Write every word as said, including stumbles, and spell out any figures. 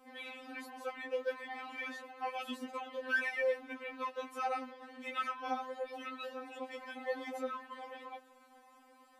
Din